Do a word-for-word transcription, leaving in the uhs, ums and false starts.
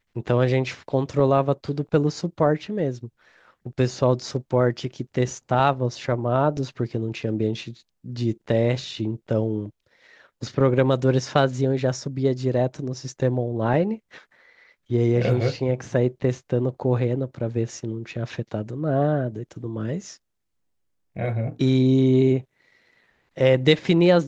Então a gente controlava tudo pelo suporte mesmo. O pessoal do suporte que testava os chamados, porque não tinha ambiente de de teste, então os programadores faziam e já subia direto no sistema online. E aí a gente Aham. tinha que sair testando, correndo para ver se não tinha afetado nada e tudo mais. Aham. E é, definir as